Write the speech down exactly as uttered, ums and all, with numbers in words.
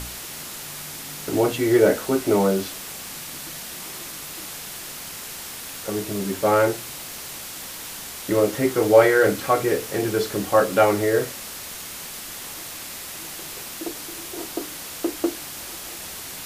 And once you hear that click noise, everything will be fine. You want to take the wire and tuck it into this compartment down here.